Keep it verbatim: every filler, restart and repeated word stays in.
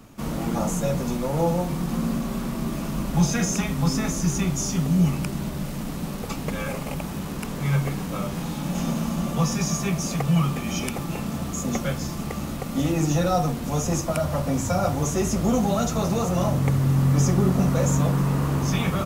Na seta de novo. Você se, você se sente seguro? É inacreditável. Você se sente seguro dirigindo? Sim. E, Geraldo, vocês parar pra pensar, você segura o volante com as duas mãos. Eu seguro com o pé só. Sim,